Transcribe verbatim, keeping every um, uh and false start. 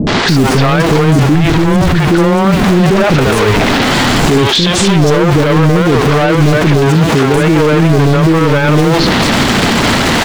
to the time when the people could go on indefinitely. There is simply no government or private mechanism for regulating the number of animals